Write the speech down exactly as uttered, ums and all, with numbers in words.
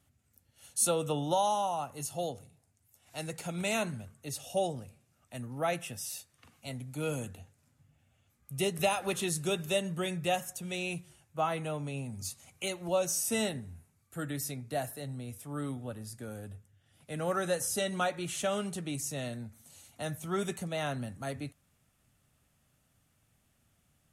So the law is holy, and the commandment is holy and righteous and good. Did that which is good then bring death to me? By no means. It was sin producing death in me through what is good, in order that sin might be shown to be sin, and through the commandment might be